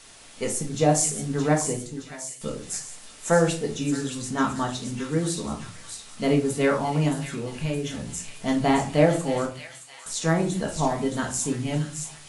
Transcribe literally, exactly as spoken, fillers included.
It suggests indirectly two falsehoods. First, that Jesus was not much in Jerusalem, that he was there only on a few occasions, and that, therefore, strange that Paul did not see him